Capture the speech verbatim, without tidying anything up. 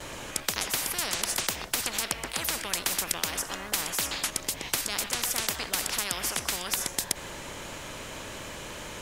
At first, we can have everybody improvise on a race. Now, it does sound a bit like chaos, of course,